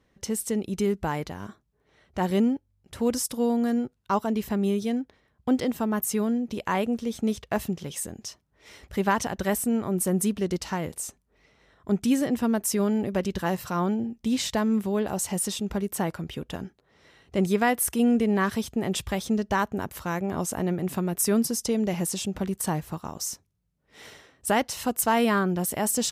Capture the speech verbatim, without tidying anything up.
Polizistin Idil Beider. Darin Todesdrohungen, auch an die Familien, und Informationen, die eigentlich nicht öffentlich sind. Private Adressen und sensible Details. Und diese Informationen über die drei Frauen, die stammen wohl aus hessischen Polizeicomputern. Denn jeweils gingen den Nachrichten entsprechende Datenabfragen aus einem Informationssystem der hessischen Polizei voraus. Seit vor zwei Jahren das erste